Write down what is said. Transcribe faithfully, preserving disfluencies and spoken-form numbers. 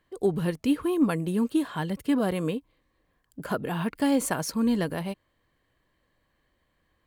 ابھرتی ہوئی منڈیوں کی حالت کے بارے میں گھبراہٹ کا احساس ہونے لگا ہے۔